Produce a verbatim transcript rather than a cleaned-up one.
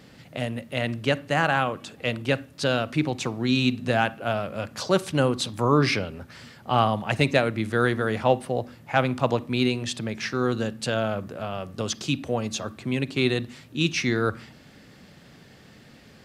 and and get that out and get uh, people to read that uh, Cliff Notes version. Um, I think that would be very, very helpful. Having public meetings to make sure that uh, uh, those key points are communicated each year.